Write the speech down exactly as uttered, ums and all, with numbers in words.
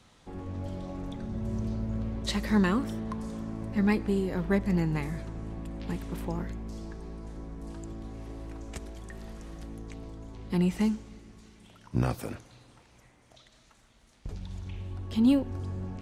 Check her mouth. There might be a ribbon in there, like before. Anything? Nothing. Can you